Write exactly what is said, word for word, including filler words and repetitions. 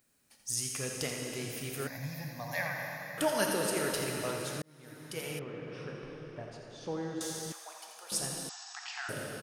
Zika, dengue fever, and even malaria. Don't let those irritating bugs ruin your day or your trip. That's Sawyer's twenty percent Precariat.